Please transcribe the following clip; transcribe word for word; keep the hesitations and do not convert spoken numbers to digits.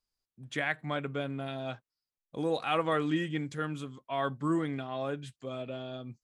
Jack might have been uh, a little out of our league in terms of our brewing knowledge, but um,